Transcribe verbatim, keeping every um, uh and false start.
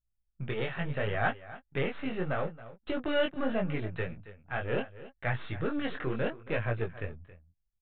बे हानजाया बे सिजनाव जोबोद मोजां गेलेदों आरो गासिबो मेचखौनो देरहाजोबदों।